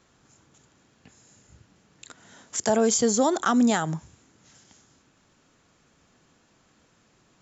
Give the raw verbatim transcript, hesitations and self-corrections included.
второй сезон ам ням